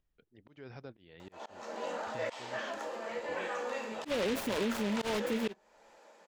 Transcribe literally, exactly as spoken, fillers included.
你不觉得他的脸也是偏真实的？对，我小的时候就是